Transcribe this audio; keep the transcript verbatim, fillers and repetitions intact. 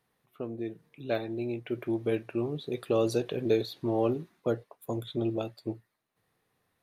From the landing into two bedrooms, a closet and a small but functional bathroom.